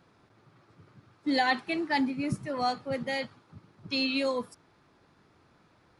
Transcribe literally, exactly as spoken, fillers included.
Plotkin continues to work with the Teriophs.